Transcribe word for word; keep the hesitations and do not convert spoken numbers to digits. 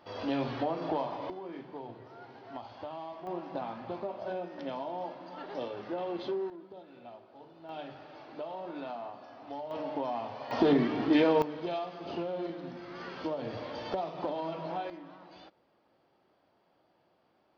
nhiều món quà cuối cùng mà ta muốn tặng cho các em nhỏ ở giáo sư Tân Lộc hôm nay, đó là món quà tình yêu Giáng sinh. Vậy các con hãy